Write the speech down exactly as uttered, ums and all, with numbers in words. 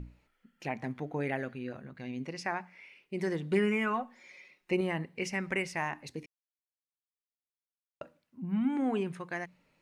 claro, tampoco era lo que, yo, lo que a mí me interesaba. Y entonces B B D O tenían esa empresa específica muy enfocada